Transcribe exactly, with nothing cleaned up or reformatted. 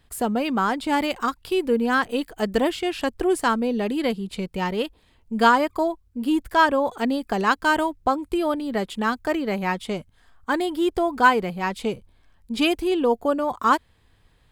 એક સમયમાં જ્યારે આખી દુનિયા એક અદૃશ્ય શત્રુ સામે લડી રહી છે ત્યારે ગાયકો, ગીતકારો અને કલાકારો પંક્તિઓની રચના કરી રહ્યા છે અને ગીતો ગાઈ રહ્યા છે જેથી લોકોનો આત્